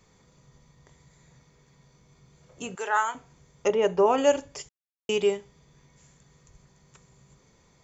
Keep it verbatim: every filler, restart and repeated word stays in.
игра редолерт четыре